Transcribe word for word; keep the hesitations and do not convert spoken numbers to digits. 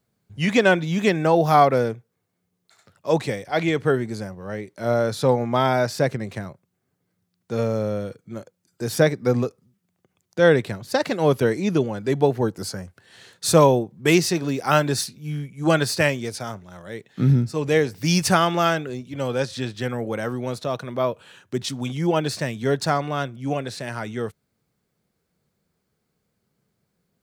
You can under, you can know how to. Okay, I'll give you a perfect example, right? Uh, so on my second account, the the second the third account, second or third, either one, they both work the same. So basically, I understand you you understand your timeline, right? Mm-hmm. So there's the timeline, you know, that's just general what everyone's talking about. But you, when you understand your timeline, you understand how you're